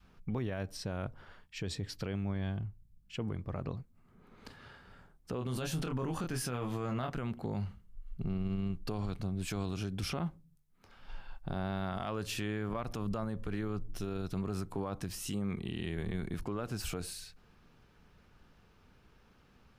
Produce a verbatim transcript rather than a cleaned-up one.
бояться, щось їх стримує. Що б ви їм порадили? Та однозначно треба рухатися в напрямку того, до чого лежить душа. Але чи варто в даний період там ризикувати всім і, і, і вкладатись в щось?